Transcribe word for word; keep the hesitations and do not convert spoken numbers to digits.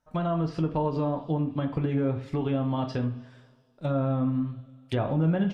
Mein Name ist Philipp Hauser und mein Kollege Florian Martin. Ähm, ja, und im Management